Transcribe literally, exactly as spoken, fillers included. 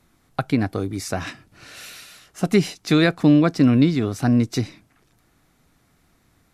秋なといびさ。さて、昼夜くんがちのにじゅうさんにち。